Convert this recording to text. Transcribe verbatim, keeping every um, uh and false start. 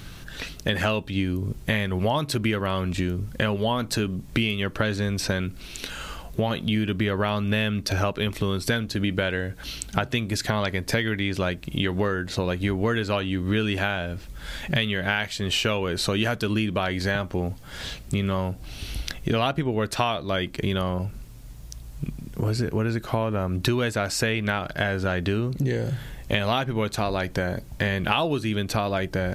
and help you and want to be around you and want to be in your presence and want you to be around them to help influence them to be better. I think it's kind of like integrity is like your word. So like your word is all you really have, and your actions show it. So you have to lead by example. You know, you know a lot of people were taught like, you know, what is it? What is it called? Um, do as I say, not as I do. Yeah. And a lot of people are taught like that. And I was even taught like that.